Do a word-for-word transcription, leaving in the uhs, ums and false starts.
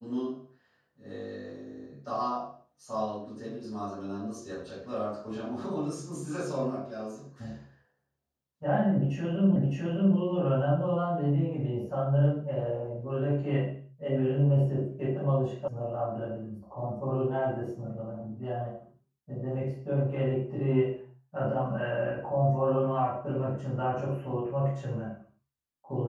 Bunu eee, daha sağlıklı, temiz malzemeden nasıl yapacaklar artık hocam orasını size sormak lazım. Yani bir çözüm bir çözüm bulunur. Önemli olan dediğin gibi insanların e, buradaki evrilmesi, tüketim alışkanlığı sınırlandırabiliriz. Konforu nerede sınırlanabilir? Yani e, demek istiyorum ki elektriği adam e, konforunu arttırmak için, daha çok soğutmak için mi kullanıyor?